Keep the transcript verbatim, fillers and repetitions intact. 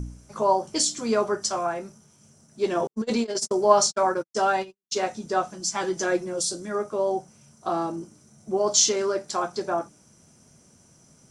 I call History Over Time. You know, Lydia's The Lost Art of Dying. Jackie Duffin's How to Diagnose a Miracle. Um, Walt Schalick talked about